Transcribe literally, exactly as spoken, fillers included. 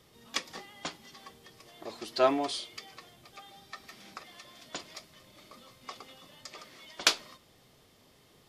Ajustamos.